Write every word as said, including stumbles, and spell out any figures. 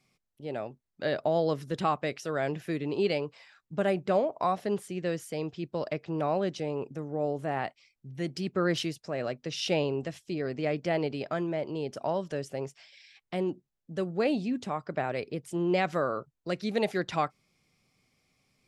you know, all of the topics around food and eating. But I don't often see those same people acknowledging the role that the deeper issues play, like the shame, the fear, the identity, unmet needs, all of those things. And the way you talk about it, it's never like, even if you're talking